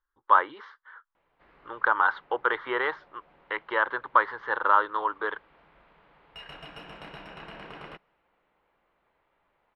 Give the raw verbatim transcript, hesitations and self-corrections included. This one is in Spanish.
país nunca más? ¿O prefieres eh, quedarte en tu país encerrado y no volver?